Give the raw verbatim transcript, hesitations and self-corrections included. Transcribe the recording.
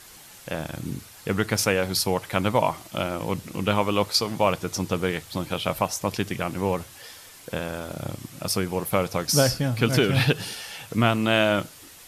Jag brukar säga hur svårt kan det vara. Och, och det har väl också varit ett sånt där begrepp som kanske har fastnat lite grann i vår, alltså i vår företagskultur. Verkligen, verkligen. Men